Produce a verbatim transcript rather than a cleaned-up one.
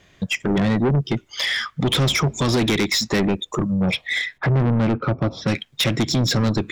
çıkıyor. Yani diyorum ki bu tarz çok fazla gereksiz devlet kurumu var. Hani bunları kapatsak içerideki insana da